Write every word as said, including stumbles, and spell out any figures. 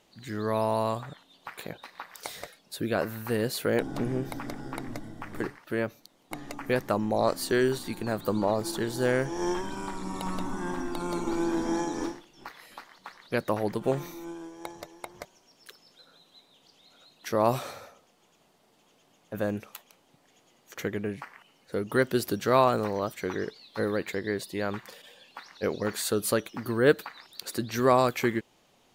Draw. Okay. So we got this, right? Mm-hmm. Pretty, pretty. We got the monsters. You can have the monsters there. We got the holdable. Draw. And then trigger to. So grip is the draw, and then the left trigger or right trigger is the um. It works. So it's like grip. It's the draw trigger.